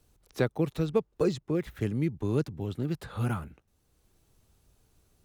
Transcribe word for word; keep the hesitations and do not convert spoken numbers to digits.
ژےٚ کوٚرتھس بہٕ پٔزۍ پٲٹھۍ فلمی بٲتھ بوزنٲوتھ حٲران۔